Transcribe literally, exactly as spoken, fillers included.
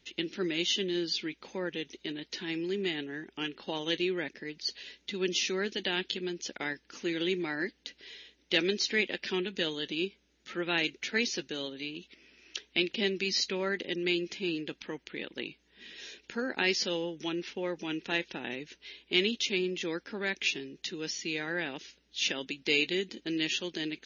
Information is recorded in a timely manner on quality records to ensure the documents are clearly marked, demonstrate accountability, provide traceability, and can be stored and maintained appropriately. Per I S O one four one five five, any change or correction to a C R F shall be dated, initialed, and